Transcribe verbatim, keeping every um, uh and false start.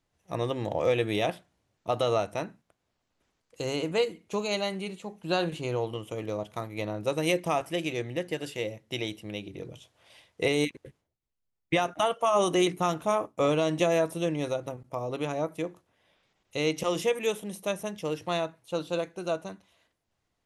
Anladın mı? O öyle bir yer. Ada zaten. Ee, ve çok eğlenceli, çok güzel bir şehir olduğunu söylüyorlar kanka genelde. Zaten ya tatile geliyor millet ya da şeye, dil eğitimine geliyorlar. Ee, Fiyatlar pahalı değil kanka. Öğrenci hayatı dönüyor zaten. Pahalı bir hayat yok. Ee, çalışabiliyorsun istersen. Çalışma hayat, çalışarak da zaten